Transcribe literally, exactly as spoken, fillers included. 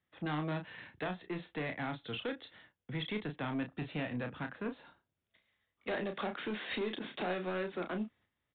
Das ist der erste Schritt. Wie steht es damit bisher in der Praxis? Ja, in der Praxis fehlt es teilweise an